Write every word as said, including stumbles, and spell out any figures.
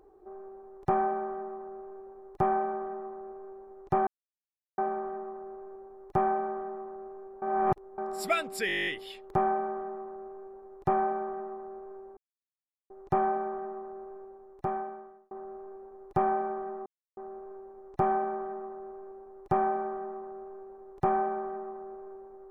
zwanzig.